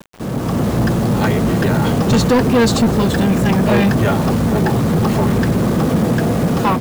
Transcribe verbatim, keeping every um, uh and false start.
I, yeah. Just don't get us too close to anything, okay? Uh, yeah.